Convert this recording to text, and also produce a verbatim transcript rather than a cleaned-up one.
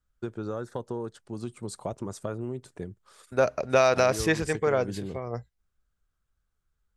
episódios, faltou, tipo, os últimos quatro, mas faz muito tempo. Da, da, da Aí eu sexta não sei como eu temporada, vi de você novo. fala.